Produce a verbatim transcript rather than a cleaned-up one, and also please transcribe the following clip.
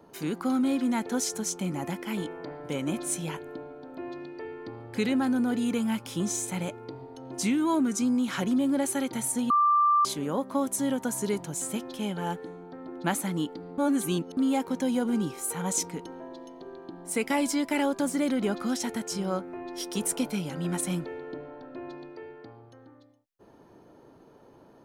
風光明媚な都市として名高いベネツィア。車の乗り入れが禁止され、縦横無尽に張り巡らされた水路を主要交通路とする都市設計は、まさにモンズイ都と呼ぶにふさわしく、世界中から訪れる旅行者たちを引きつけてやみません。